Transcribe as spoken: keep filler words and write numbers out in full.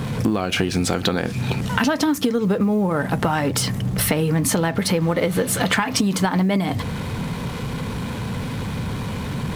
large reasons I've done it. I'd like to ask you a little bit more about fame and celebrity and what it is that's attracting you to that in a minute.